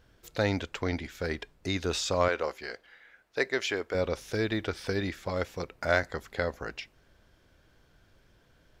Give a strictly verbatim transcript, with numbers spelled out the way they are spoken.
fifteen to twenty feet either side of you. That gives you about a thirty to thirty-five foot arc of coverage.